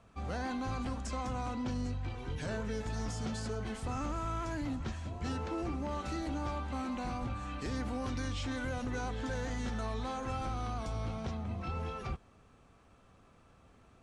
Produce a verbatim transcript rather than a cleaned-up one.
When I looked around me, everything seems to be fine. People walking up and down, even the children were playing all around.